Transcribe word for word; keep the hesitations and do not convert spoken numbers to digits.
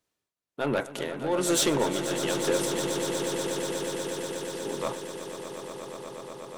なんだっけ、モールス信号みたいにやったやつ。そうだ。